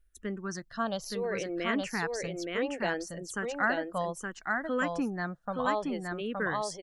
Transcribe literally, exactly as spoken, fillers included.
husband was a connoisseur in man traps and spring guns and such articles, such articles, collecting them from all his neighbors.